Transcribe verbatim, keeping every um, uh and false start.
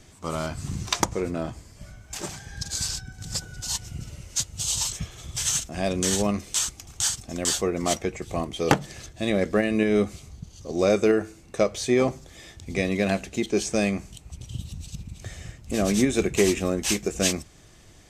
but I put in a, I had a new one. I never put it in my pitcher pump. So anyway, brand new leather cup seal. Again, you're gonna have to keep this thing, you know, use it occasionally to keep the thing